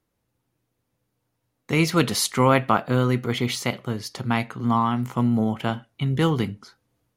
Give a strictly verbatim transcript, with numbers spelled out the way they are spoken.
These were destroyed by early British settlers to make lime for mortar in buildings.